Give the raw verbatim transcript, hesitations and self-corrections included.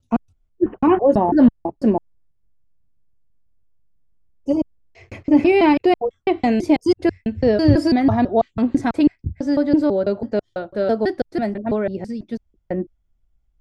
啊啊！为什么？为什么？为什么？就是因为啊，对我之前之前就是就是我还我常听，就是说就是说我德国的的德国这本很多人也是就是很